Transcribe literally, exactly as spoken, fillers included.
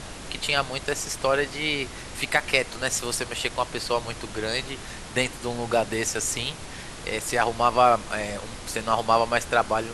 que tinha muito essa história de ficar quieto, né? Se você mexer com uma pessoa muito grande dentro de um lugar desse assim, é, você arrumava, é, um, você não arrumava mais trabalho